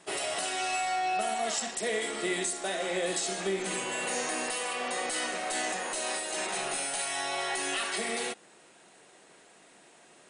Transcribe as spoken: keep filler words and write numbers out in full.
Mama should take this badge from me. I can't